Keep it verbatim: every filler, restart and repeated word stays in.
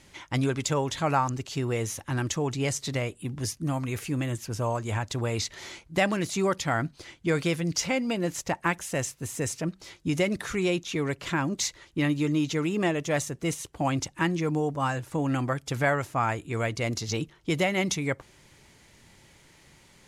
and you'll be told how long the queue is. And I'm told yesterday it was normally a few minutes was all you had to wait. Then when it's your turn, you're given ten minutes to access the system. You then create your account. You know, you'll need your email address at this point and your mobile phone number to verify your identity. You then enter your